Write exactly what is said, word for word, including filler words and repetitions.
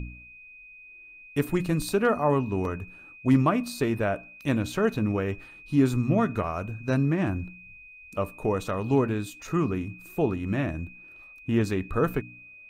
If we consider our Lord, we might say that, in a certain way, he is more God than man. Of course, our Lord is truly, fully man. He is a perfect